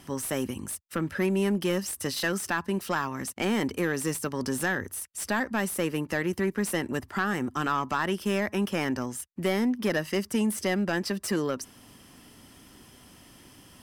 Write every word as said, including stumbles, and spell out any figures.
full savings. From premium gifts to show-stopping flowers and irresistible desserts, start by saving thirty-three percent with Prime on all body care and candles. Then get a fifteen-stem bunch of tulips